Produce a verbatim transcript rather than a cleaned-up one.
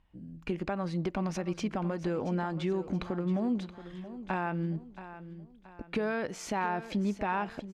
quelque part dans une dépendance affective, en mode on a un duo contre le monde, euh, que ça finit par